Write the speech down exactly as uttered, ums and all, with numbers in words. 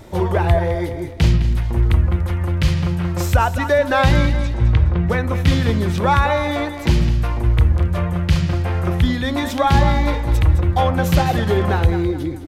Alright. Saturday night, when the feeling is right. The feeling is right on a Saturday night.